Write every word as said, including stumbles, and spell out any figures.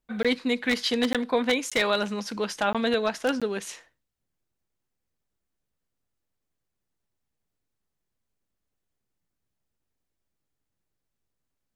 Britney e Christina já me convenceu. Elas não se gostavam, mas eu gosto das duas.